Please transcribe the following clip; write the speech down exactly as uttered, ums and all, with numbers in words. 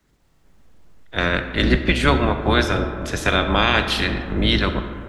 É, ele pediu alguma coisa, não sei se era mate, milho, alguma...